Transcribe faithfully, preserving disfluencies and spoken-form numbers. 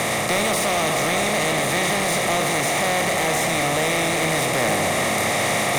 Daniel saw a dream and visions of his head as he lay in his bed.